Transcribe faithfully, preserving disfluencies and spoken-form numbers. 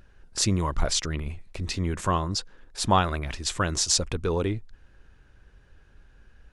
Signor Pastrini, continued Franz, smiling at his friend's susceptibility.